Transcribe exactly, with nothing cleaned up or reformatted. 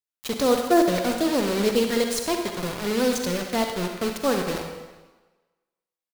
She told further of the woman leaving unexpectedly on Wednesday of that week from Thornville.